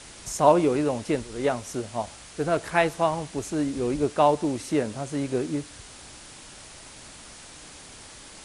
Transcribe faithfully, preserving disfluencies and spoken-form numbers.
少有一种建筑的样式哈，所以它的开窗不是有一个高度线，它是一个一。